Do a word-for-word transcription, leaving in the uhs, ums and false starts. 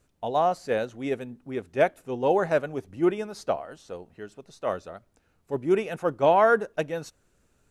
Allah says, we have, in, we have decked the lower heaven with beauty and the stars. So here's what the stars are. For beauty and for guard against